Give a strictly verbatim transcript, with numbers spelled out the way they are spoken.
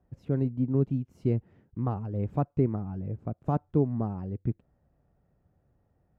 di notizie male, fatte male, fa- fatto male.